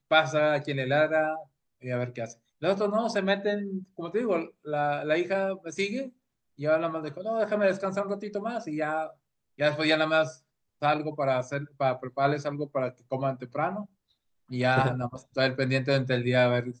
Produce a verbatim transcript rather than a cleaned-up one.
pasa a quien le ladra y a ver qué hace. Los otros no, se meten, como te digo, la, la hija me sigue y ahora nada más dijo, no, déjame descansar un ratito más y ya, ya después ya nada más salgo para hacer, para prepararles algo para que coman temprano y ya nada más estoy al pendiente durante el día a ver